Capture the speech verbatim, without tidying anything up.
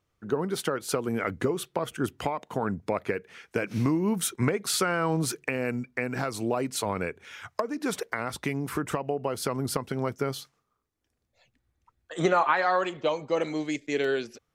We're going to start selling a Ghostbusters popcorn bucket that moves, makes sounds, and and has lights on it. Are they just asking for trouble by selling something like this? You know, I already don't go to movie theaters